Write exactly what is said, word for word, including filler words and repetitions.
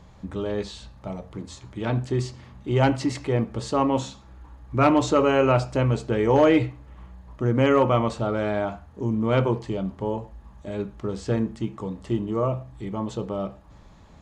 inglés para principiantes. Y antes que empezamos, vamos a ver los temas de hoy. Primero vamos a ver un nuevo tiempo, el presente continuo, y vamos a ver